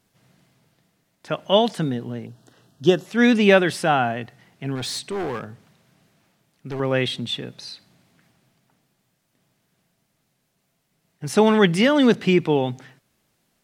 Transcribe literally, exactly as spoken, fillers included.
to ultimately get through the other side and restore the relationships. And so when we're dealing with people